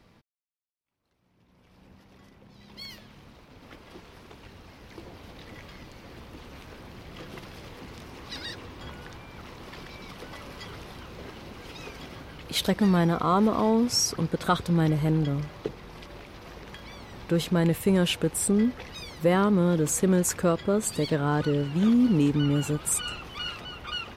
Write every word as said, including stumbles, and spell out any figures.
Ich strecke meine Arme aus und betrachte meine Hände. Durch meine Fingerspitzen Wärme des Himmelskörpers, der gerade wie neben mir sitzt.